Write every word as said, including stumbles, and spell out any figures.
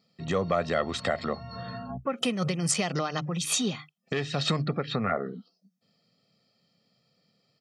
yo vaya a buscarlo. ¿Por qué no denunciarlo a la policía? Es asunto personal.